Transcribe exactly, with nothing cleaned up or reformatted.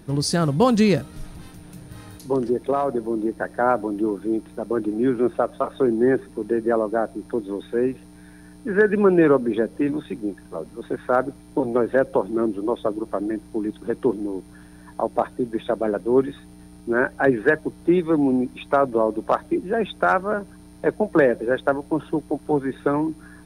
Luciano, bom dia. Bom dia, Cláudio, bom dia, Cacá, bom dia, ouvintes da Band News. Uma satisfação imensa poder dialogar com todos vocês. Dizer de maneira objetiva o seguinte, Cláudio, você sabe que quando nós retornamos, o nosso agrupamento político retornou ao Partido dos Trabalhadores, né, a executiva estadual do partido já estava é, completa, já estava com sua composição